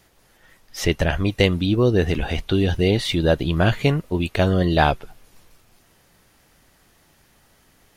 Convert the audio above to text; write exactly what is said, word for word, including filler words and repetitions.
Se transmite en vivo desde los estudios de Ciudad Imagen ubicado en la Av.